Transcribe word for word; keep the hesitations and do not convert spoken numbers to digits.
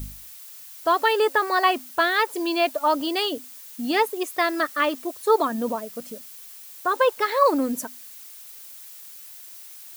तपाईँले त मलाई पाँच मिनेट अघि नै यस स्थानमा आइपुग्छु भन्नुभएको थियो। तपाईँ कहाँ हुनुहुन्छ?